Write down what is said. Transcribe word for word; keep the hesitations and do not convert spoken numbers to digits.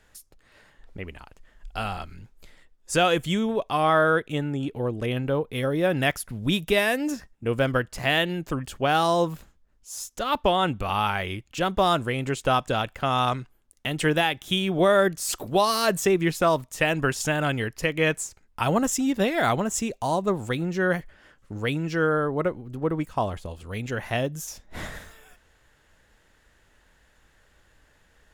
Maybe not. Um, so if you are in the Orlando area next weekend, November tenth through twelfth, stop on by. Jump on ranger stop dot com. Enter that keyword squad. Save yourself ten percent on your tickets. I want to see you there. I want to see all the Ranger, Ranger, what, what do we call ourselves? Ranger heads?